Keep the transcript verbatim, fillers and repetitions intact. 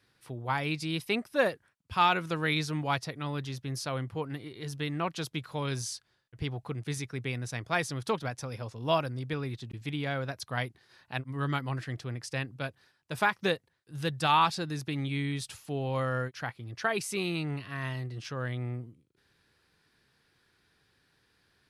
way. Do you think that part of the reason why technology has been so important has been not just because people couldn't physically be in the same place, and we've talked about telehealth a lot and the ability to do video, that's great, and remote monitoring to an extent, but the fact that the data that's been used for tracking and tracing and ensuring